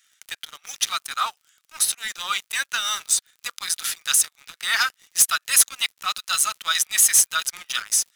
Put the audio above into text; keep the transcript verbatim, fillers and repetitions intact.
Retorno multilateral, construído há oitenta anos depois do fim da Segunda Guerra, está desconectado das atuais necessidades mundiais.